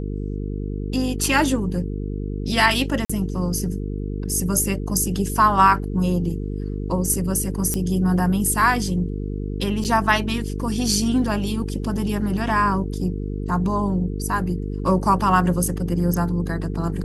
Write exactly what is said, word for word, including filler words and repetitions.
e te ajuda. E aí, por exemplo, se, se você conseguir falar com ele, ou se você conseguir mandar mensagem, ele já vai meio que corrigindo ali o que poderia melhorar, o que tá bom, sabe? Ou qual palavra você poderia usar no lugar da palavra